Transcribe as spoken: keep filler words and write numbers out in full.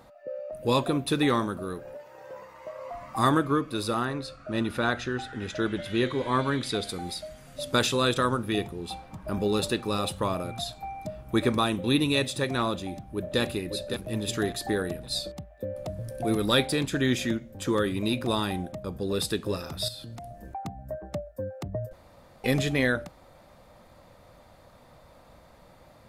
Welcome to the Armor Group. Armor Group designs, manufactures, and distributes vehicle armoring systems, specialized armored vehicles, and ballistic glass products. We combine bleeding-edge technology with decades of industry experience. We would like to introduce you to our unique line of ballistic glass. Engineer,